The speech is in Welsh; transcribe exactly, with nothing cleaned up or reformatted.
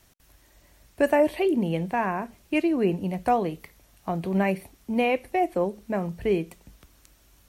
Byddai'r rheini yn dda i rywun i Nadolig, ond wnaeth neb feddwl mewn pryd.